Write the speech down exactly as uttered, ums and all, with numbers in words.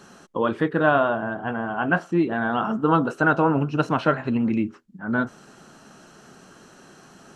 هو الفكره، انا عن نفسي يعني انا اصدمك، بس انا طبعا ما كنتش بسمع شرح في الانجليزي يعني.